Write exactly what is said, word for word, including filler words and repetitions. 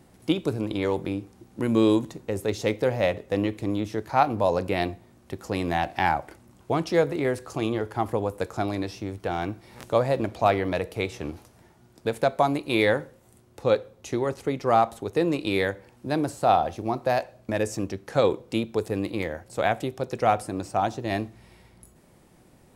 deep within the ear will be removed as they shake their head. Then you can use your cotton ball again to clean that out. Once you have the ears clean, you're comfortable with the cleanliness you've done, go ahead and apply your medication. Lift up on the ear, put two or three drops within the ear, then massage. You want that medicine to coat deep within the ear. So after you put the drops in, massage it in.